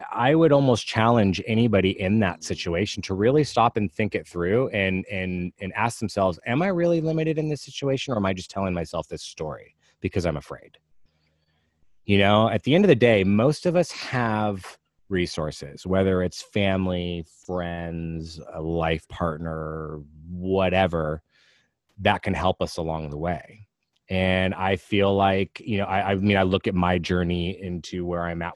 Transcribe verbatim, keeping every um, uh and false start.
I would almost challenge anybody in that situation to really stop and think it through and, and, and ask themselves, am I really limited in this situation, or am I just telling myself this story because I'm afraid? You know, at the end of the day, most of us have resources, whether it's family, friends, a life partner, whatever, that can help us along the way. And I feel like, you know, I, I mean, I look at my journey into where I'm at